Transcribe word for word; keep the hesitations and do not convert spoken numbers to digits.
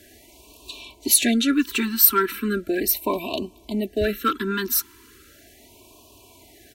The stranger withdrew the sword from the boy's forehead, and the boy felt immense